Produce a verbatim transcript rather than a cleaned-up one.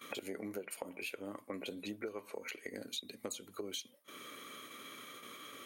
sowie umweltfreundlichere und sensiblere Vorschläge sind immer zu begrüßen.